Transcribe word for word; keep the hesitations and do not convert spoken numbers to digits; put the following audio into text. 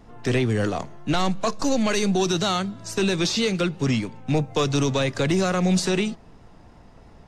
திரை விழலாம். நாம் பக்குவம் அடையும் போதுதான் சில விஷயங்கள் புரியும். முப்பது ரூபாய் கடிகாரமும் சரி,